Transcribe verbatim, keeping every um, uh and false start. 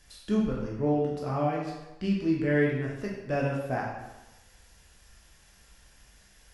stupidly rolled its eyes, deeply buried in a thick bed of fat.